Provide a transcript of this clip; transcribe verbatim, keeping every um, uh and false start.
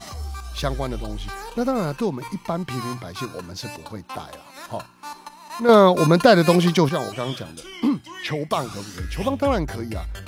相关的东西。那当然对我们一般平民百姓我们是不会带啦、哦、那我们带的东西就像我刚刚讲的球棒可不可以？球棒当然可以啊，